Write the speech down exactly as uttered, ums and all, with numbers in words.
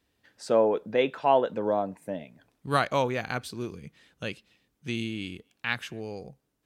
So they call it the wrong thing. Right. Oh, yeah, absolutely. Like the actual